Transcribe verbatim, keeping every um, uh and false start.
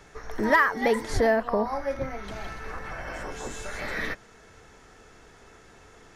That big circle.